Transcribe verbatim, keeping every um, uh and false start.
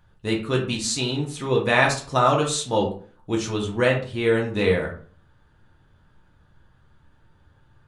They could be seen through a vast cloud of smoke which was rent here and there.